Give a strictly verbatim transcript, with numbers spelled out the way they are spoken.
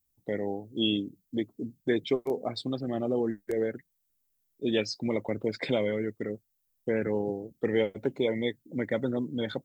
pero y de de hecho, hace una semana la volví a ver, y ya es como la cuarta vez que la veo, yo creo. Pero pero fíjate que a mí me me queda pensando me deja